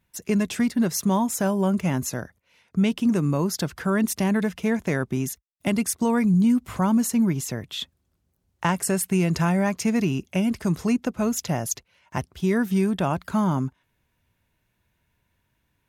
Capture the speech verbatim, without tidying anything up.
in the treatment of small cell lung cancer, making the most of current standard of care therapies and exploring new promising research. Access the entire activity and complete the post-test at peerview dot com.